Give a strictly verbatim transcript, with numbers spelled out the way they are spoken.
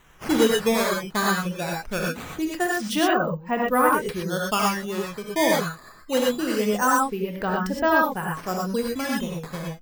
She was very fond of that purse because Joe had brought it to her five years before, when he and Alfie had gone to Belfast on a Whit Monday trip.